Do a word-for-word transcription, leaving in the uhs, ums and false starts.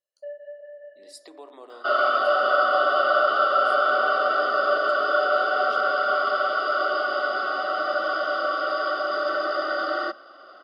Нэстэг бормороо